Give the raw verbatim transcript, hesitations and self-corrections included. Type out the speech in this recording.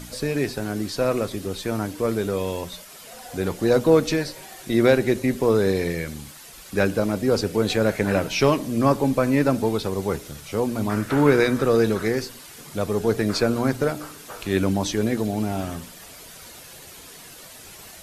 Hacer es analizar la situación actual de los, de los cuidacoches y ver qué tipo de, de alternativas se pueden llegar a generar. Yo no acompañé tampoco esa propuesta. Yo me mantuve dentro de lo que es la propuesta inicial nuestra, que lo mocioné como una...